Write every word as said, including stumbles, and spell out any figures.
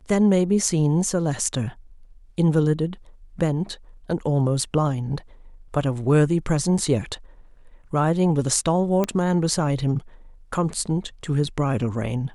Then may be seen Sir Leicester, invalided, bent, and almost blind, but of worthy presence yet, riding with a stalwart man beside him, constant to his bridle rein.